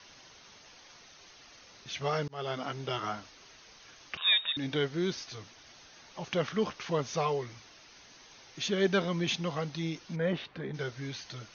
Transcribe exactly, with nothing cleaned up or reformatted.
Ich war einmal ein anderer, in der Wüste, auf der Flucht vor Saul. Ich erinnere mich noch an die Nächte in der Wüste.